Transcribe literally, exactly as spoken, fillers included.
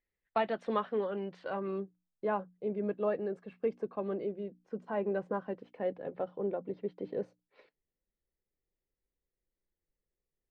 weiterzumachen und ähm, ja, irgendwie mit Leuten ins Gespräch zu kommen und irgendwie zu zeigen, dass Nachhaltigkeit einfach unglaublich wichtig ist.